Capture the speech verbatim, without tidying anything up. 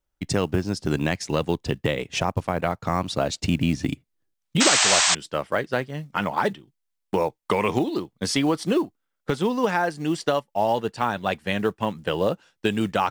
retail business to the next level today. Shopify.com slash TDZ. You like to watch new stuff, right, Zygang? I know I do. Well, go to Hulu and see what's new. Because Hulu has new stuff all the time, like Vanderpump Villa, the new doc